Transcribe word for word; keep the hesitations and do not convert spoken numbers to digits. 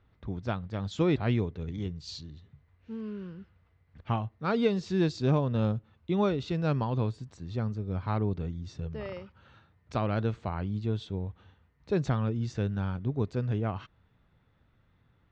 土葬这样，所以才有的验尸。嗯，好，那验尸的时候呢，因为现在矛头是指向这个哈洛德医生嘛，对，找来的法医就说，正常的医生啊，如果真的要